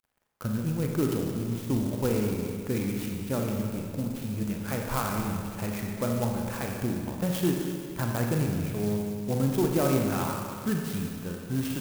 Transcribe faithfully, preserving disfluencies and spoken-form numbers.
可能因为各种因素会对于请教练有点顾忌，有点害怕，有点采取观望的态度。但是坦白跟你们说，我们做教练啊，自己的姿势